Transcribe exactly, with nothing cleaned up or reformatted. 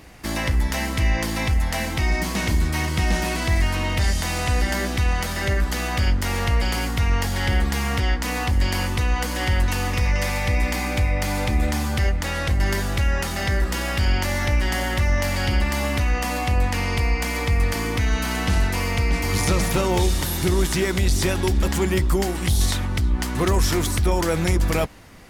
За столом с друзьями сяду, отвлекусь, брошу в стороны про...